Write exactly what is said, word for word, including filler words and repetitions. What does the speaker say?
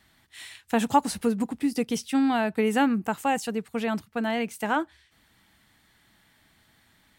Enfin, je crois qu'on se pose beaucoup plus de questions euh, que les hommes, parfois, sur des projets entrepreneuriaux, et cetera.